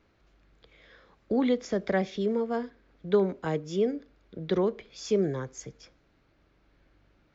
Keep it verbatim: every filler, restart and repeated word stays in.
улица трофимова дом один дробь семнадцать